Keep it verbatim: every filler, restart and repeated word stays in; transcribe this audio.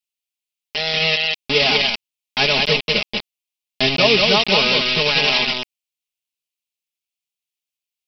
Yeah, I don't think so. And those numbers around